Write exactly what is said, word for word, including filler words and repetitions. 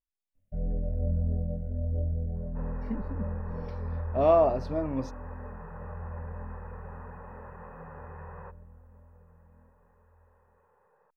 اه اسماء الممثل.